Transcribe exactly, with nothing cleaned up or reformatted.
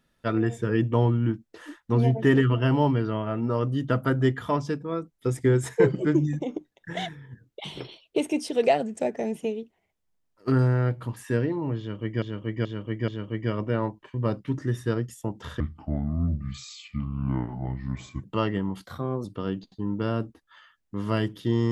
Regarde les séries dans le, dans une Ouais. télé vraiment, mais genre un ordi, t'as pas d'écran chez toi? Parce que c'est un peu bizarre. Qu'est-ce que tu regardes, toi, comme série? Euh, comme série, moi, j'ai regardé, j'ai regardé, j'ai regardé, j'ai regardé un peu bah, toutes les séries qui sont très connues du style, euh, je sais pas, Game of Thrones, Breaking Bad, Vikings.